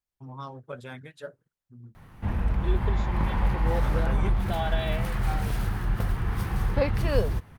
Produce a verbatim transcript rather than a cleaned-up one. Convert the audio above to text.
वहाँ ऊपर जाएंगे जब। बिल्कुल सुनने में तो बहुत ज़्यादा बताइए। मज़ा आ रहा है। फिर